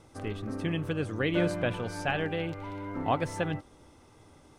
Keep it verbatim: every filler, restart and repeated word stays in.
Stations. Tune in for this radio special Saturday, August seventeenth.